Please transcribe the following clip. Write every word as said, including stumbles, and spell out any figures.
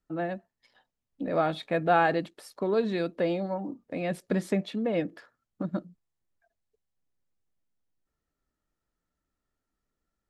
né? Eu acho que é da área de psicologia, eu tenho, tenho esse pressentimento.